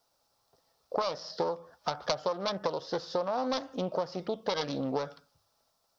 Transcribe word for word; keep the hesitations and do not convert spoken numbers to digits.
Questo ha casualmente lo stesso nome in quasi tutte le lingue.